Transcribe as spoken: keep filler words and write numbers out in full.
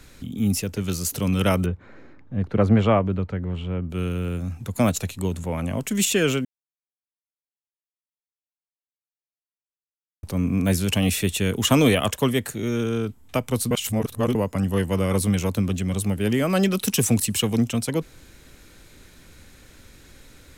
inicjatywy ze strony Rady, która zmierzałaby do tego, żeby dokonać takiego odwołania. Oczywiście, jeżeli to najzwyczajniej w świecie uszanuje, aczkolwiek yy, ta procedura, pani wojewoda rozumie, że o tym będziemy rozmawiali, ona nie dotyczy funkcji przewodniczącego.